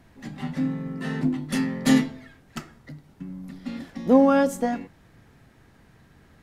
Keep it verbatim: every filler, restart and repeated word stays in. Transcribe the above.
The words that